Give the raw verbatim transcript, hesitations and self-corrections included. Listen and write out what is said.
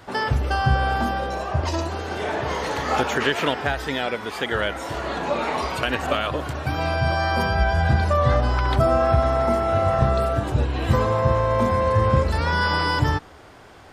The traditional passing out of the cigarettes, China style.